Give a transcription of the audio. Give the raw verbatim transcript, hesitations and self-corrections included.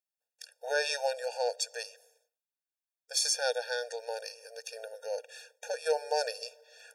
where you want your heart to be. This is how to handle money in the kingdom of God. Put your money